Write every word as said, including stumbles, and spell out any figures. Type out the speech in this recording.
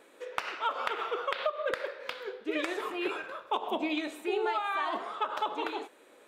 Do you see? Do you see my wow. son? Do you